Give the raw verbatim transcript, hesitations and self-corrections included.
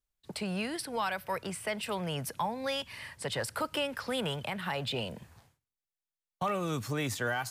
to use water for essential needs only, such as cooking, cleaning, and hygiene. Honolulu police are asking